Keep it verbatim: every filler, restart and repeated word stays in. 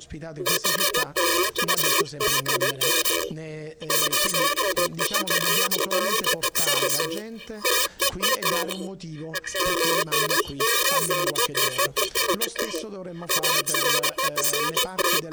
ospitato in questa città mi ha detto sempre un numero. Eh, quindi diciamo che dobbiamo solamente portare la gente qui e dare un motivo perché rimanga qui almeno qualche giorno. Lo stesso dovremmo fare per eh, le parti del